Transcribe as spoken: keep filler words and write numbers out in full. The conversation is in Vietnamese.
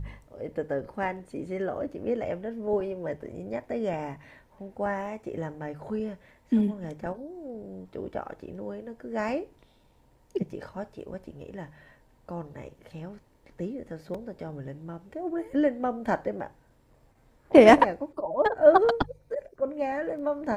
Từ từ khoan, chị xin lỗi, chị biết là em rất vui nhưng mà tự nhiên nhắc tới gà. Hôm qua chị làm bài khuya, xong con gà trống chủ trọ chị nuôi nó cứ gáy. Chị khó chịu quá, chị nghĩ là con này khéo tí rồi tao xuống tao cho mày lên mâm. Thế ông ấy lên mâm thật đấy mà. Thế à? Gà có cổ. Ừ, con gà lên mâm thật.